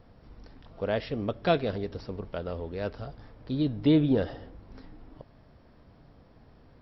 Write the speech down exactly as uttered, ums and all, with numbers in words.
कुरैश मक्का के यहाँ ये तसव्वुर पैदा हो गया था कि ये देवियाँ हैं।